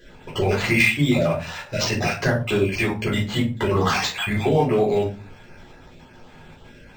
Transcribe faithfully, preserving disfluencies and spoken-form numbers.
Quand on réfléchit à, à cette attaque géopolitique pour le reste du monde, on,